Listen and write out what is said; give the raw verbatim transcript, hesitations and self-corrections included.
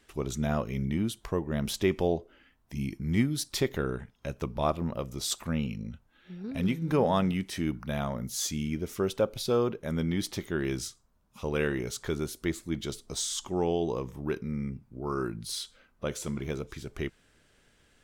what is now a news program staple, the news ticker at the bottom of the screen. Mm. And you can go on YouTube now and see the first episode, and the news ticker is hilarious because it's basically just a scroll of written words, like somebody has a piece of paper